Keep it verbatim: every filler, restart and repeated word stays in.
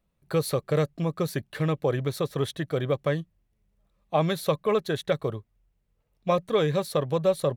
ଏକ ସକାରାତ୍ମକ ଶିକ୍ଷଣ ପରିବେଶ ସୃଷ୍ଟି କରିବା ପାଇଁ ଆମେ ସକଳ ଚେଷ୍ଟା କରୁ, ମାତ୍ର ଏହା ସର୍ବଦା ସର୍